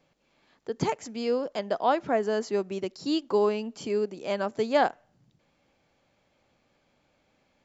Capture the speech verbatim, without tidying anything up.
The tax bill and the oil prices will be the key going till the end of the year